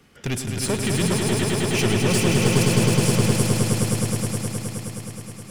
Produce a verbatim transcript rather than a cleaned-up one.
тридцять відсотків, що відносно